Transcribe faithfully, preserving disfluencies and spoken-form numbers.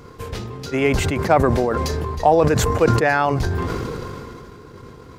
The H D cover board, all of it's put down